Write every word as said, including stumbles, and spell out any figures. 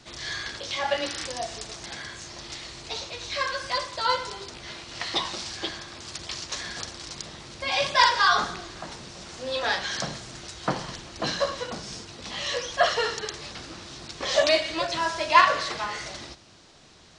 Ich habe nichts gehört, dieses Herz. Ich, ich habe es ganz deutlich. Wer ist da draußen? Niemand. Schmidts Mutter aus der Gartenstraße.